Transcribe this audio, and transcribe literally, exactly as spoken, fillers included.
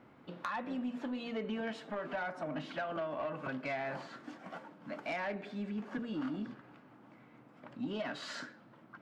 I P v three, the dealer's products, I want to shout out all of the guys. The I P v three, yes.